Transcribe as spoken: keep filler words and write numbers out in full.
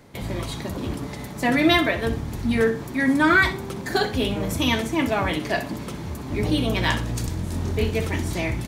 Finish cooking. So remember, the you're you're not cooking this ham. This ham's already cooked. You're heating it up. Big difference there.